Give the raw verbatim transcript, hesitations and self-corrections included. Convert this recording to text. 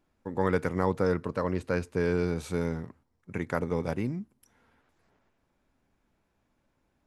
con, con el Eternauta, el protagonista este es eh, Ricardo Darín.